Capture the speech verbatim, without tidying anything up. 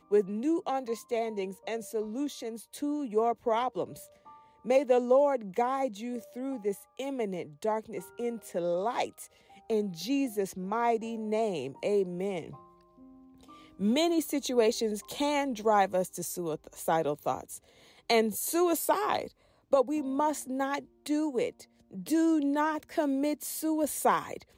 with new understandings and solutions to your problems. May the Lord guide you through this imminent darkness into light. In Jesus' mighty name, amen. Many situations can drive us to suicidal thoughts and suicide, but we must not do it. Do not commit suicide.